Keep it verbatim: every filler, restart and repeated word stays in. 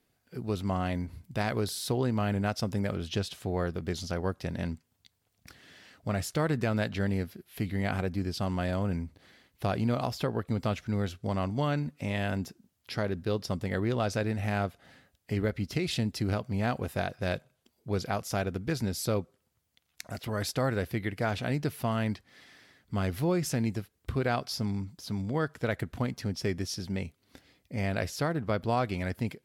was mine. That was solely mine and not something that was just for the business I worked in. And when I started down that journey of figuring out how to do this on my own and thought, you know, I'll start working with entrepreneurs one-on-one and try to build something, I realized I didn't have a reputation to help me out with that, that was outside of the business. So that's where I started. I figured, gosh, I need to find my voice. I need to put out some some work that I could point to and say, this is me. And I started by blogging. And I think